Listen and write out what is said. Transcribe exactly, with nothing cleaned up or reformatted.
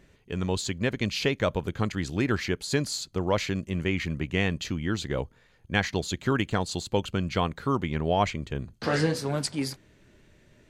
In the most significant shakeup of the country's leadership since the Russian invasion began two years ago, National Security Council spokesman John Kirby in Washington. President Zelensky's